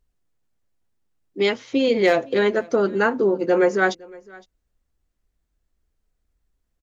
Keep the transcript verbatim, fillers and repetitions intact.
Minha filha, eu ainda estou na dúvida, mas eu acho